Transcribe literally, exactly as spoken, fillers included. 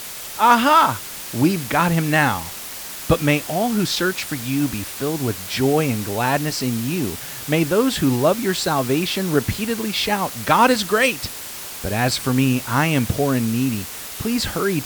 Aha! We've got him now. But may all who search for you be filled with joy and gladness in you. May those who love your salvation repeatedly shout, God is great! But as for me, I am poor and needy. Please hurry